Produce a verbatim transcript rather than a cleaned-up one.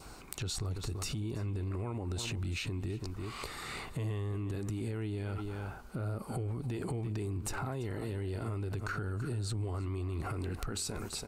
just like the T and the normal distribution did, and the area uh, over the over the entire area under the curve is one, meaning one hundred percent.